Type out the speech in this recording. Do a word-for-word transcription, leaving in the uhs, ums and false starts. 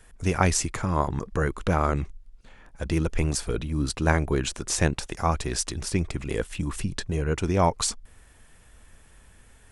The icy calm broke down. Adela Pingsford used language that sent the artist instinctively a few feet nearer to the ox.